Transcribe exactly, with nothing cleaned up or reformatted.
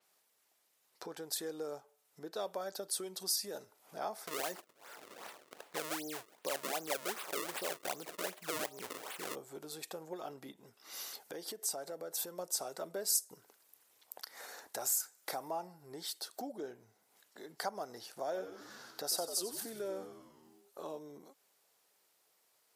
potenzielle Mitarbeiter zu interessieren. Ja, vielleicht, wenn du bei Daimler bist, würdest du auch damit vielleicht werben. Würde sich dann wohl anbieten. Welche Zeitarbeitsfirma zahlt am besten? Das kann man nicht googeln. Kann man nicht, weil das hat so viele ähm,